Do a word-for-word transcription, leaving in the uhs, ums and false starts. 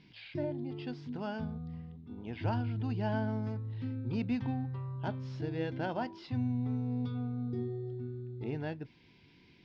отшельничества не жажду я, не бегу от света во тьму. Иногда